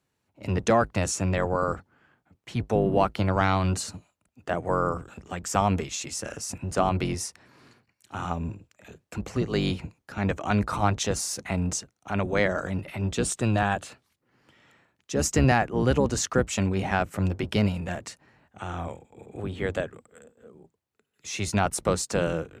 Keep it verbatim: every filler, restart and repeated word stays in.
in the darkness, and there were people walking around that were like zombies, she says, and zombies um, completely kind of unconscious and unaware. And, and just in that, just in that little description we have from the beginning, that uh, we hear that she's not supposed to